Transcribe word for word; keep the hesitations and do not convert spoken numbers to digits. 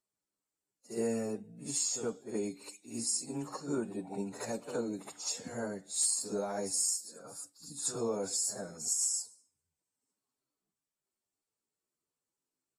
The bishopric is included in Catholic Church's list of titular sees.